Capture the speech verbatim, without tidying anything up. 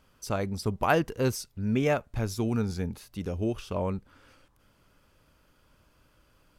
zeigen, sobald es mehr Personen sind, die da hochschauen,